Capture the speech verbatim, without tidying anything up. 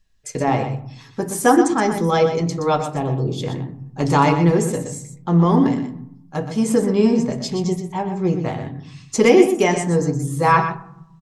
today. But sometimes life interrupts that illusion. A diagnosis, a moment, a piece of news that changes everything. Today's guest knows exactly